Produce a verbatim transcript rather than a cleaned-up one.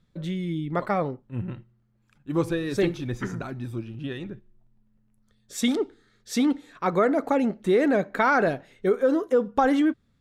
de macarrão. Uhum. E você Sempre. sente necessidade disso hoje em dia ainda? Sim, sim. Agora na quarentena, cara, eu, eu, não, eu parei de me